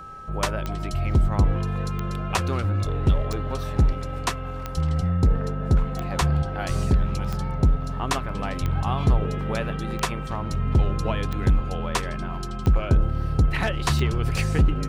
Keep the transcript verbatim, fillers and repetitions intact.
where that music came from. I don't even know. Wait, what's your name? Kevin. Alright, Kevin, listen. I'm not gonna lie to you. I don't know where that music came from or what you're doing in the hallway right now. But that shit was crazy.